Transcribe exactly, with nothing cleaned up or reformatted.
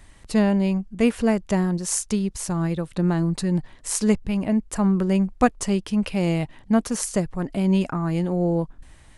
Turning, they fled down the steep side of the mountain, slipping and tumbling, but taking care not to step on any iron ore.